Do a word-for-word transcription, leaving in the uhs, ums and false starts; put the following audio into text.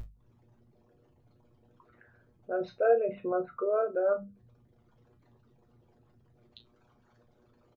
Остались Москва, да.